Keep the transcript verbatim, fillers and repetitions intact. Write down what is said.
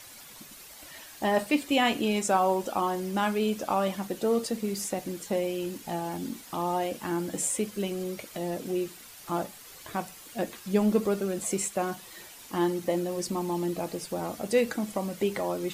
Uh, fifty-eight years old, I'm married, I have a daughter who's seventeen, um, I am a sibling, uh, with, I have a younger brother and sister, and then there was my mum and dad as well. I do come from a big Irish